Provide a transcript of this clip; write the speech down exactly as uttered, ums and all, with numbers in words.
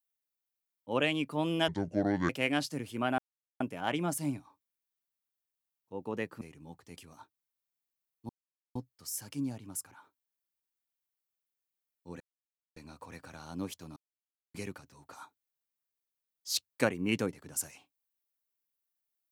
俺にこんなところで怪我してる暇なんてありませんよ。ここで組んでいる目的はも、もっと先にありますから。俺がこれからあの人のあげるかどうか、しっかり見といてください。